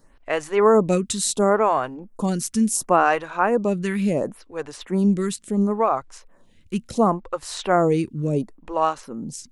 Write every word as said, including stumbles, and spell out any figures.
As they were about to start on, Constance spied high above their heads, where the stream burst from the rocks, a clump of starry white blossoms.